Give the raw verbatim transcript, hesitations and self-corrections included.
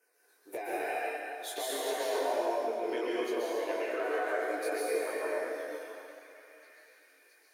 that starts from the middle of the